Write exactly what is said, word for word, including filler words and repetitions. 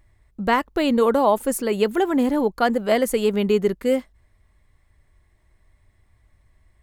Back பெயினோட ஆஃபீஸ்ல எவ்வளவு நேரம் உட்கார்ந்து வேலை செய்ய வேண்டியது இருக்கு.